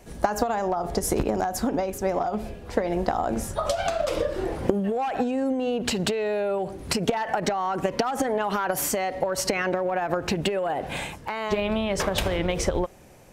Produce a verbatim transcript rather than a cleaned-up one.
That's what I love to see, and that's what makes me love training dogs. What you need to do to get a dog that doesn't know how to sit or stand or whatever to do it. And Jamie especially makes it look